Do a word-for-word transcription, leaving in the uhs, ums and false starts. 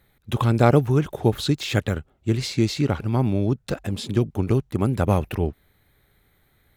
دکاندارو وٲلۍ خوفہٕ سٕتۍ شٹر ییٚلہ سیٲسی رہنما موٗد تہٕ أمۍ سٕنٛدیو گُنٛڈو تمن دباو تروو۔